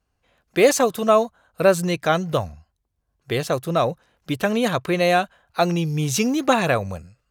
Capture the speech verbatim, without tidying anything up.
बे सावथुनाव रजनीकान्त दं। बे सावथुनाव बिथांनि हाबफैनाया आंनि मिजिंनि बाहेरायवमोन।